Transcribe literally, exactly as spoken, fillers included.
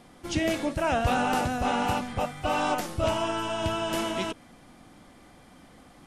te encontrar.